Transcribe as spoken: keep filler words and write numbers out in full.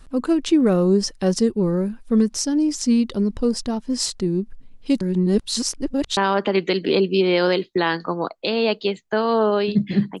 Okochi rose, as it were, from its sunny seat on the post office stoop, hit her nips. Estaba saliendo el, vi- el video del plan, como, hey, aquí estoy,